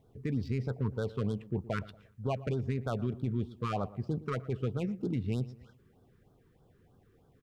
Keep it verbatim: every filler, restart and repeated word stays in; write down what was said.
inteligência acontece somente por parte do apresentador que vos fala, porque sempre traz pessoas mais inteligentes